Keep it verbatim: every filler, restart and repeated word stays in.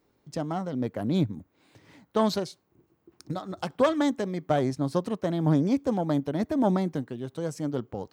más del mecanismo. Entonces, no, no, actualmente en mi país, nosotros tenemos en este momento, en este momento en que yo estoy haciendo el podcast,